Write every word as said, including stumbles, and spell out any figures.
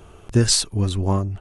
This was one.